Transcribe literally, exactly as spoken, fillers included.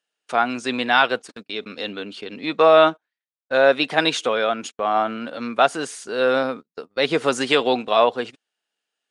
fangen, Seminare zu geben in München über, äh, wie kann ich Steuern sparen, ähm, was ist, äh welche Versicherung brauche ich?